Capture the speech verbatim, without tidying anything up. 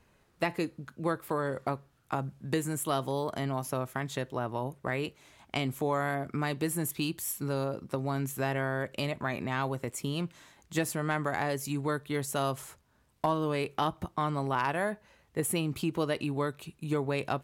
that could work for a, a business level and also a friendship level, right? And for my business peeps, the the ones that are in it right now with a team, just remember, as you work yourself all the way up on the ladder, the same people that you work your way up